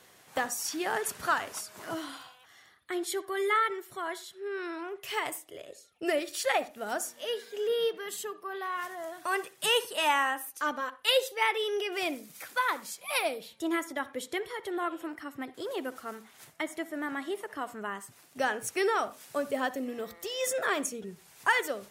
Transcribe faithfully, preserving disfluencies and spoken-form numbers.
Das hier als Preis. Oh, ein Schokoladenfrosch. Hm, köstlich. Nicht schlecht, was? Ich liebe Schokolade. Und ich erst. Aber ich werde ihn gewinnen. Quatsch, ich. Den hast du doch bestimmt heute Morgen vom Kaufmann Emil bekommen, als du für Mama Hefe kaufen warst. Ganz genau. Und er hatte nur noch diesen einzigen. Also,